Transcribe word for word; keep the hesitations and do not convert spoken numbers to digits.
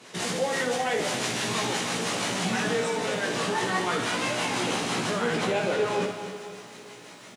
For your wife. Get over there for your wife. Together.